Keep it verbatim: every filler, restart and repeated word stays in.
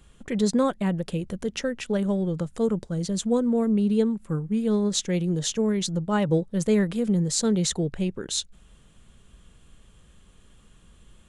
It does not advocate that the Church lay hold of the photoplays as one more medium for re-illustrating the stories of the Bible as they are given in the Sunday school papers.